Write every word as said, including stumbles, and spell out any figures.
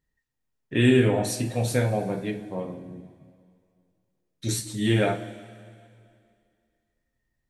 Et en ce qui concerne, on va dire, euh, tout ce qui est